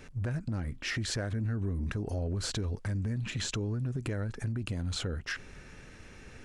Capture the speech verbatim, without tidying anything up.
That night she sat in her room till all was still, and then she stole into the garret and began a search.